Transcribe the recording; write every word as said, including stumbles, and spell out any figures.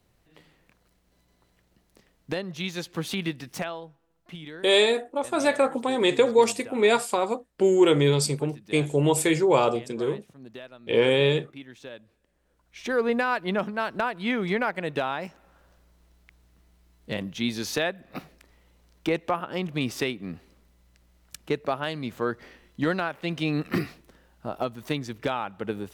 Then Jesus proceeded to tell Peter É pra fazer aquele acompanhamento. Eu gosto de comer a fava pura mesmo, assim, como quem come uma feijoada, entendeu? É, Peter said, "Surely not, you know, not not you. You're not going to die." And Jesus said, "Get behind me, Satan. Get behind me, for you're not thinking of the things of God, but of the